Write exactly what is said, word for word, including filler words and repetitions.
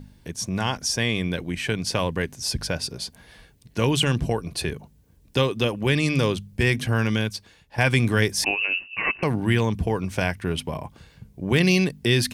It's not saying that we shouldn't celebrate the successes. Those are important too. The, the winning those big tournaments, having great seasons, a real important factor as well. Winning is